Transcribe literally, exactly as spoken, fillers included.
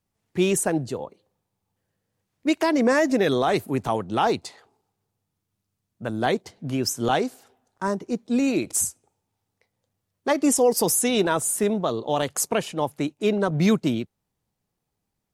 peace and joy. We can't imagine a life without light. The light gives life and it leads. Light is also seen as symbol or expression of the inner beauty.